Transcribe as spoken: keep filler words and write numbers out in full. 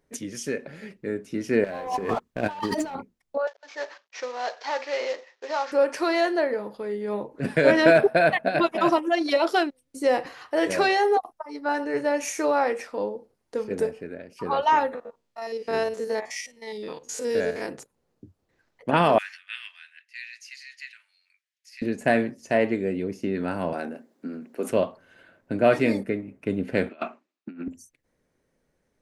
提示，有提示是啊，还想说就是什么，他这我想说抽烟的人会用，而且会用好像也很明显。而且抽烟的话，一般都是在室外抽，对不对？是的，是的，是的。然后蜡烛的话，一般就在室内用，所以这样子。蛮好玩的，蛮好玩的，就是其实这种，其实猜猜这个游戏蛮好玩的，嗯，不错，很高兴跟跟你配合，嗯。